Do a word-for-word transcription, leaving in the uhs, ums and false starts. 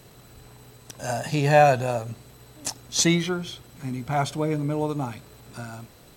uh, he had uh, seizures, and he passed away in the middle of the night. Uh,